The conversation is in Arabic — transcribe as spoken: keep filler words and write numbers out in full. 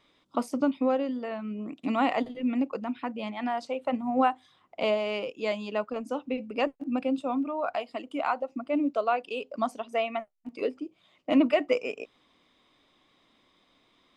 خاصة حوار ال آمم، إن هو يقلل منِّك قدّام حد، يعني أنا شايفة إن هو آآ، يعني لو كان صاحبِك بجد ما كانش عمره هيخلّيكِ قاعدة في مكان ويطلّعِك إيه، مسرح زي ما أنتِ قُلتِ، لإن بجد آآ